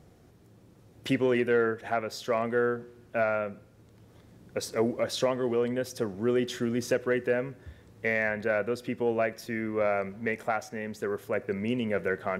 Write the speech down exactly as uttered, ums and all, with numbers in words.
people either have a stronger, uh, a, a stronger willingness to really truly separate them, and uh, those people like to um, make class names that reflect the meaning of their content.